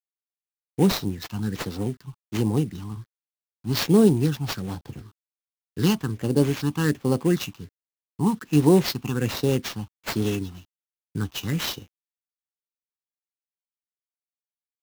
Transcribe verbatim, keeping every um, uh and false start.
Осенью становится желтым, зимой белым, весной нежно-салатовым. Летом, когда зацветают колокольчики, луг и вовсе превращается в сиреневый. Но чаще